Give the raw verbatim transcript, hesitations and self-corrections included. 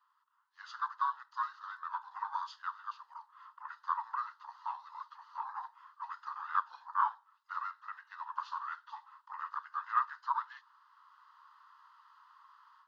Y ese capitán está, dice, ay, me va a coger una psiquiátrica seguro, porque está el hombre destrozado. Digo, destrozado no, lo que estará es acojonado de haber permitido que pasara esto, porque el capitán era el que estaba allí.